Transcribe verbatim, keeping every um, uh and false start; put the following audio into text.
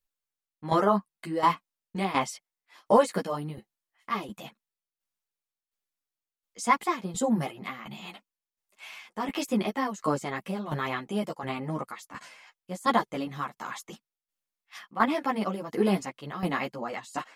Moro, kyä, nääs. Oisko toi ny? Äite. Säpsähdin summerin ääneen. Tarkistin epäuskoisena kellonajan tietokoneen nurkasta ja sadattelin hartaasti. Vanhempani olivat yleensäkin aina etuajassa,